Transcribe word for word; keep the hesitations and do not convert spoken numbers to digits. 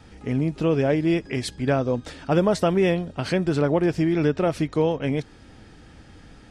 el nitro de aire expirado. Además, también agentes de la Guardia Civil de Tráfico en este